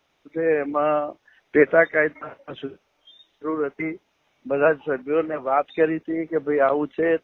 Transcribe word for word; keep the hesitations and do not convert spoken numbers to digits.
છે એમાં પેટા કાયદા જરૂર હતી, બધા સભ્યોને વાત કરી હતી કે ભાઈ આવું છે